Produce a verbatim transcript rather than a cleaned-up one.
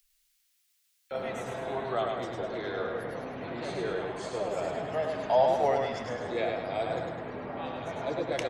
All four of these. Yeah, I think I think I got